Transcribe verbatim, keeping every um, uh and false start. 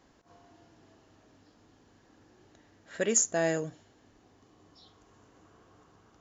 фристайл